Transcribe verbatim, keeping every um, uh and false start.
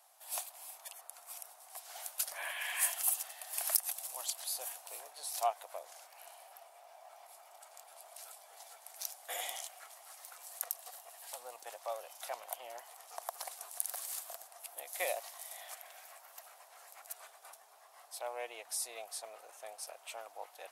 More specifically, we'll just talk about a little bit about it coming here. It could. It's already exceeding some of the things that Chernobyl did.